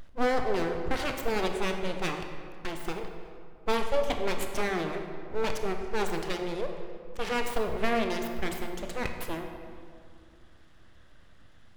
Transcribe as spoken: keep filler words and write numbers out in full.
Well, no, perhaps not exactly that, I said. But I think it much jollier, much more pleasant, I mean, to have some very nice person to talk to.